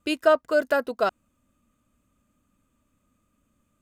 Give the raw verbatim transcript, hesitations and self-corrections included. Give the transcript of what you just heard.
पिक up करता तुका.